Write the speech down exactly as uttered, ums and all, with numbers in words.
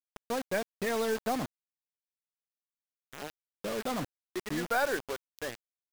like that. Taylor Dunham. Taylor Dunham. You can do better is what you're saying.